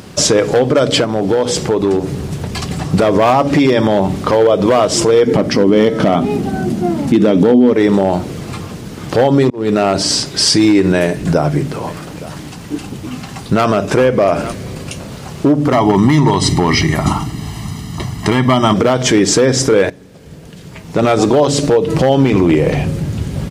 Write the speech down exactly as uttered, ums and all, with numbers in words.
se obraćamo Gospodu, da vapijemo kao ova dva slepa čoveka i da govorimo: pomiluj nas, sine Davidov. Nama treba upravo milost Božja. Treba nam, braćo i sestre, da nas Gospod pomiluje,